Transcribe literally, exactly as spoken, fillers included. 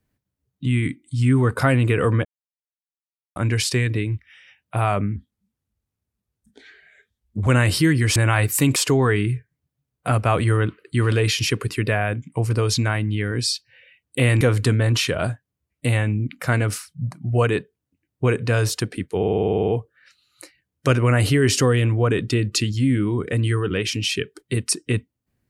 you you were kind of get or understanding. Um, when I hear your and I think story about your your relationship with your dad over those nine years, and of dementia and kind of what it what it does to people. But when I hear your story and what it did to you and your relationship, it it